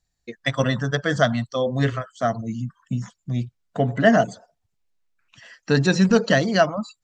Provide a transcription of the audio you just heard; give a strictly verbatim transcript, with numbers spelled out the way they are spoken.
de corrientes de pensamiento muy, ra- o sea, muy, muy, muy complejas. Entonces yo siento que ahí, digamos,